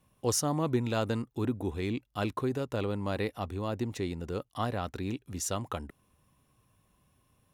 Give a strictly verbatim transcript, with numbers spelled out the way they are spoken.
Osama bin Laden ഒരു ഗുഹയിൽ അൽ Qaeda തലവന്മാരെ അഭിവാദ്യം ചെയ്യുന്നത് ആ രാത്രിയിൽ വിസാം കണ്ടു.